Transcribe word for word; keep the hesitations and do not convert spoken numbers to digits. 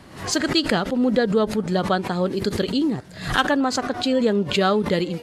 Seketika pemuda dua puluh delapan tahun itu teringat akan masa kecil yang jauh dari